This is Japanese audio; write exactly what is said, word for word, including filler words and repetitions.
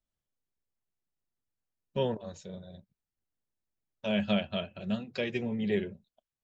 そうなんですよね。はいはいはいはい。何回でも見れる。